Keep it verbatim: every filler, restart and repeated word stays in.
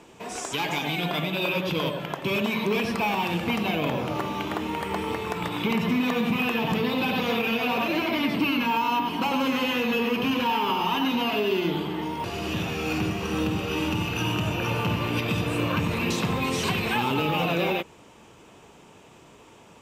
Ya camino, camino derecho. Tony Cuesta, el píndaro. Cristina González, la segunda corredora. ¡Venga, Cristina! ¡Va muy bien, Bendiquina! ¡Ánimo ahí! Vale, vale, vale.